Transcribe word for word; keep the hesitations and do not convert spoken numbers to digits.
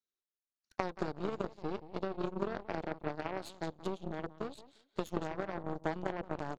El que havia de fer era vindre a arreplegar les fatges mortes que suraven al voltant de la paret.